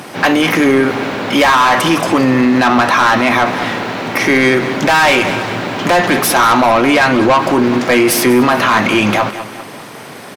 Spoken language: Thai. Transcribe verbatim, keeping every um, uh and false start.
อันนี้คือยาที่คุณนำมาทานเนี่ยครับคือได้ได้ปรึกษาหมอหรือยังหรือว่าคุณไปซื้อมาทานเองครับ